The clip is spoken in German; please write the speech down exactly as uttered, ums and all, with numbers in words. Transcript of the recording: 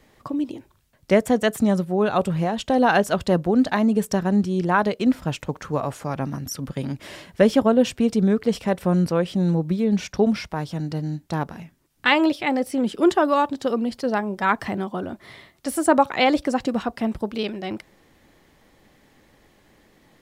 Comedian. Derzeit setzen ja sowohl Autohersteller als auch der Bund einiges daran, die Ladeinfrastruktur auf Vordermann zu bringen. Welche Rolle spielt die Möglichkeit von solchen mobilen Stromspeichern denn dabei? Eigentlich eine ziemlich untergeordnete, um nicht zu sagen gar keine Rolle. Das ist aber auch ehrlich gesagt überhaupt kein Problem, denn